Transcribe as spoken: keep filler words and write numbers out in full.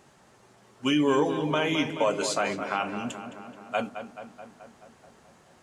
We were all made by the same hand, and